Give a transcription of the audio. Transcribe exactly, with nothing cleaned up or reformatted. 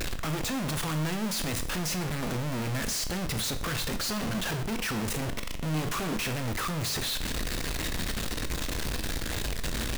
I returned to find Nayland Smith pacing about the room in that state of suppressed excitement habitual with him in the approach of any crisis.